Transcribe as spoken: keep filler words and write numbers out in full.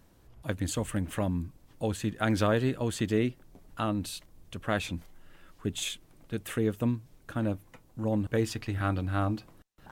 I've been suffering from O C D, anxiety, O C D and depression, which the three of them kind of run basically hand in hand.